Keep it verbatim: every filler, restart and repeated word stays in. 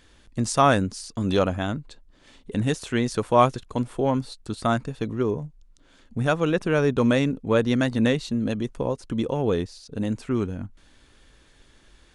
In science, on the other hand, in history so far as it conforms to scientific rule, we have a literary domain where the imagination may be thought to be always an intruder.